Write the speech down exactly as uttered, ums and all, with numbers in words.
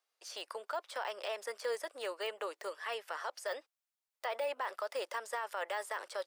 chỉ cung cấp cho anh em dân chơi rất nhiều game đổi thưởng hay và hấp dẫn. Tại đây bạn có thể tham gia vào đa dạng trò